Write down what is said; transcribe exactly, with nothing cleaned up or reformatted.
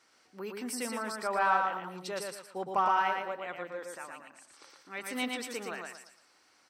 We consumers go out and we just will buy whatever they're selling us. All right, it's an interesting list.